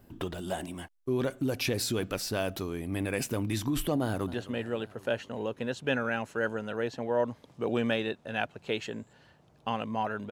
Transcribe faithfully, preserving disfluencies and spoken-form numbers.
tutto dall'anima. Ora l'accesso è passato e me ne resta un disgusto amaro. Just made really professional looking. It's been around forever in the racing world, but we made it an application on a modern